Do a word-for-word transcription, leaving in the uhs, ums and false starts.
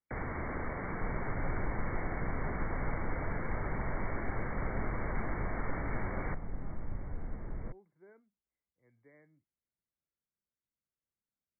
them, and then